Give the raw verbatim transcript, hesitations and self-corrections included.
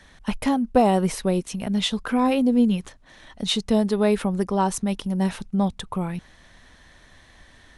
I can't bear this waiting, and I shall cry in a minute." And she turned away from the glass, making an effort not to cry.